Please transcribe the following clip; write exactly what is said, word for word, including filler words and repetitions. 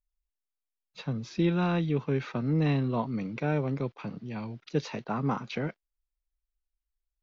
陳師奶要去粉嶺樂明街搵個朋友一齊打麻雀